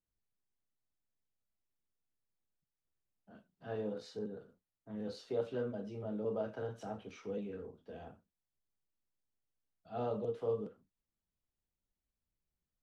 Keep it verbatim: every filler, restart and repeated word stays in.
ايوه بس أيوة بس في افلام قديمه اللي هو بقى ثلاث ساعات وشويه وبتاع. اه جود فاذر.